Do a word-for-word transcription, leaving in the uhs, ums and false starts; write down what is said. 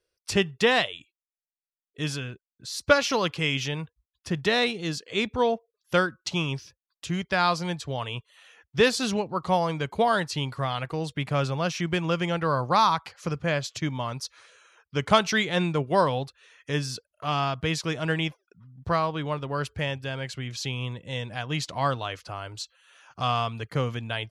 today is a special occasion. Today is April thirteenth, two thousand twenty. This is what we're calling the Quarantine Chronicles, because unless you've been living under a rock for the past two months, the country and the world is uh, basically underneath probably one of the worst pandemics we've seen in at least our lifetimes, um, the COVID